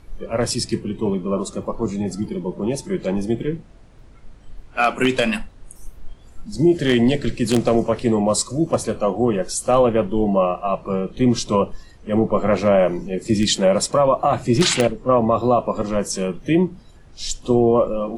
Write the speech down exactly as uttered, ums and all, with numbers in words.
Російський політолог білоруського походження Дмитрий Балкунець. Привітання, Дмитрий. А, привітання. Дмитрий некалькі дзён таму пакінуў Маскву пасля таго, як стала вядома аб тым, што яму пагражае фізічная расправа. А фізічная расправа магла пагражаць тым, што